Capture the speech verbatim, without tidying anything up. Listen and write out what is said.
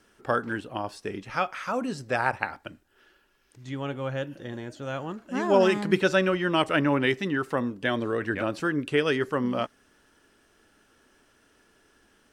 partners off stage. How how does that happen? Do you want to go ahead and answer that one? Oh. Well, it, because I know you're not, I know Nathan, you're from down the road here, yep. Dunsford, and Kayla, you're from... Uh,